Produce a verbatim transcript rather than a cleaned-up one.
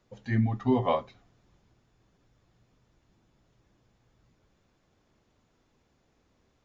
Auf dem Motorrad.